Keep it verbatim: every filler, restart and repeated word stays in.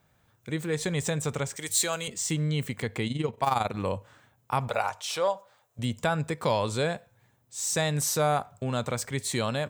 Riflessioni senza trascrizioni significa che io parlo a braccio di tante cose senza una trascrizione,